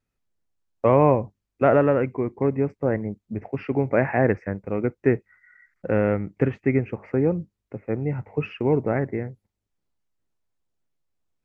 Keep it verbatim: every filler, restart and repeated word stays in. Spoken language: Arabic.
اه لا لا لا لا، الج- الكرة دي يا اسطى يعني بتخش جون في اي حارس. يعني انت لو جبت آم، تير شتيجن شخصيا، انت فاهمني، هتخش برضه عادي يعني.